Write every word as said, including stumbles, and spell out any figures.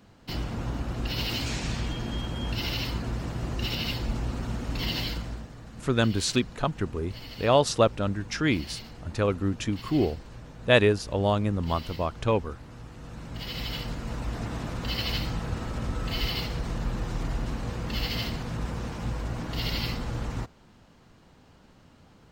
For them to sleep comfortably, they all slept under trees until it grew too cool, that is, along in the month of October.